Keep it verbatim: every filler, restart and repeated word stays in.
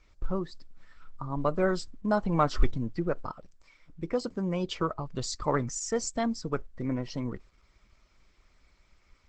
post, um, but there's nothing much we can do about it. Because of the nature of the scoring system, so with diminishing